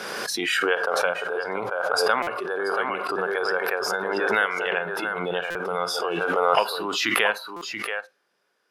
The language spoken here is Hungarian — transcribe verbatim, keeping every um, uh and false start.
Ezt is véltem felfedezni. Aztán majd kiderül, hogy mit tudnak ezzel kezdeni. Ugye ez nem jelenti minden esetben az, hogy abszolút siker, abszolút siker.